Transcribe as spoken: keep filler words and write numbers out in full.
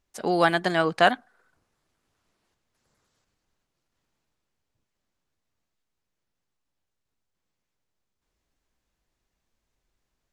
Uh, a Nathan le va a gustar.